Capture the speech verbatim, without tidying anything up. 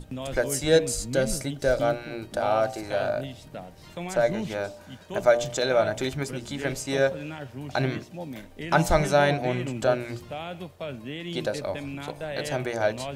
platziert. Das liegt daran, da dieser Zeiger hier an der falschen Stelle war. Natürlich müssen die Keyframes hier an dem Anfang sein und dann geht das auch. So, jetzt haben wir halt